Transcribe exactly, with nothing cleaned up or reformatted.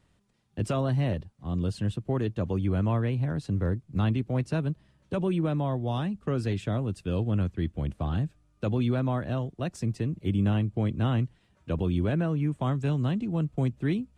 It's all ahead on listener-supported W M R A Harrisonburg, ninety point seven, W M R Y Crozet Charlottesville, one oh three point five, W M R L Lexington, eighty-nine point nine, W M L U Farmville, ninety-one point three,